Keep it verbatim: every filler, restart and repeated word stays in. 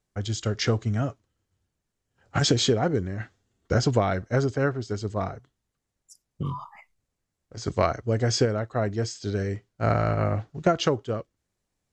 I just start choking up. I said, shit, I've been there. That's a vibe. As a therapist, that's a vibe. Mm. That's a vibe. Like I said, I cried yesterday. Uh, we got choked up.